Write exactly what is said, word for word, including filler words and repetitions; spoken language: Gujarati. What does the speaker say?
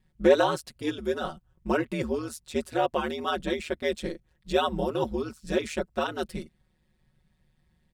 બેલાસ્ટ કિલ વિના, મલ્ટિહુલ્સ છીછરા પાણીમાં જઈ શકે છે જ્યાં મોનોહુલ્સ જઈ શકતા નથી.